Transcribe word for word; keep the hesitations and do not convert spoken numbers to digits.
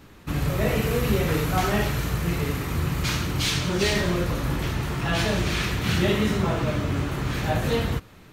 ऐसे ये चीज़ हमारे ऐसे